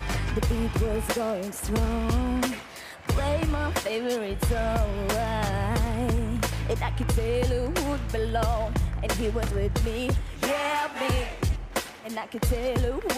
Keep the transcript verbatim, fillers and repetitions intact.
The beat was going strong. Play my favorite song, right? And I could tell who would belong, and he was with me, yeah, me. And I could tell who